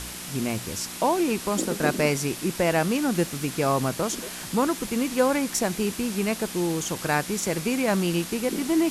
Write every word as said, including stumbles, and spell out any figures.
γυναίκες. Όλοι λοιπόν στο τραπέζι υπεραμείνονται του δικαιώματος, μόνο που την ίδια ώρα η Ξανθίπη, η γυναίκα του Σωκράτη, σερβίρει αμίλητη γιατί δεν